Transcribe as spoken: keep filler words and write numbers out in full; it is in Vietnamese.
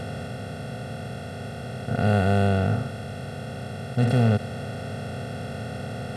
à, nói chung là